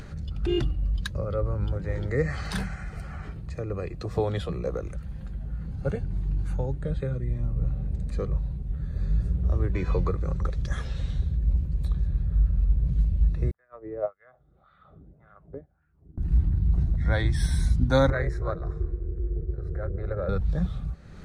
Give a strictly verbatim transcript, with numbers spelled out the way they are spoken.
और अब हम मुझेंगे, चल भाई तू फ़ोन ही सुन ले पहले। अरे फॉग कैसे आ रही है यहाँ पे? चलो अभी डीफॉगर पे ऑन करते हैं। ठीक है, अभी आ गया यहाँ पे राइस, द राइस वाला, उसके आगे लगा देते हैं।